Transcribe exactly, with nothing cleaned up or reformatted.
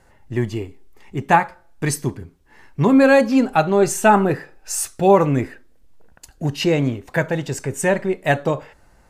людей. Итак, приступим. Номер один, одно из самых спорных учений в католической церкви – это